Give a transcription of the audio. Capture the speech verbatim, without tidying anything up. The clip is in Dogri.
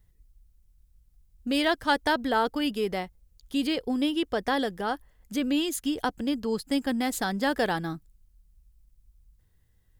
मेरा खाता ब्लाक होई गेदा ऐ की जे उ'नें गी पता लग्गा जे में इसगी अपने दोस्तें कन्नै सांझा करा नां।